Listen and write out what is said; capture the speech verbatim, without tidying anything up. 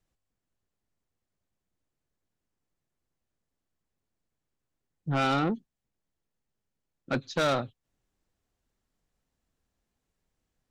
हाँ। अच्छा।